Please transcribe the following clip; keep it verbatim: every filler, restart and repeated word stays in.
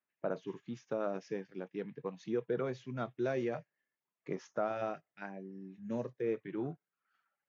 para surfistas es relativamente conocido, pero es una playa que está al norte de Perú,